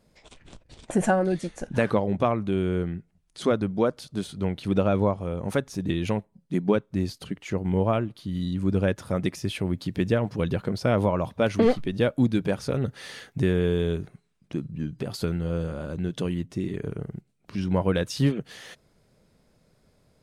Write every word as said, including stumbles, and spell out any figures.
C'est ça un audit. D'accord, on parle de soit de boîtes, de, donc qui voudraient avoir... Euh, en fait, c'est des gens, des boîtes, des structures morales qui voudraient être indexées sur Wikipédia, on pourrait le dire comme ça, avoir leur page Wikipédia, mmh. ou de personnes, de, de, de personnes à notoriété euh, plus ou moins relative,